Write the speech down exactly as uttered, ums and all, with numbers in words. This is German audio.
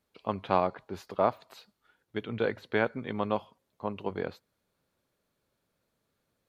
am Tag des Drafts wird unter Experten immer noch kontrovers.